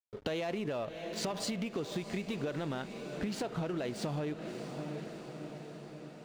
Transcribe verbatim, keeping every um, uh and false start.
तयारी र सब्सिडीको स्वीकृति गर्नमा कृषकहरूलाई सहयोग